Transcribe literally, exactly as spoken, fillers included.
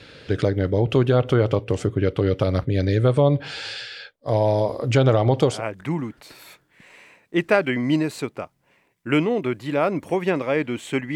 legnagyobb autógyártóját, attól függ, hogy a Toyotának milyen néve van. A General Motors... À Duluth, État de Minnesota. Le nom de Dylan proviendrait de celui